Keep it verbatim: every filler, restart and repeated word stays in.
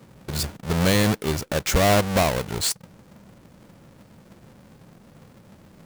The man is a tribologist.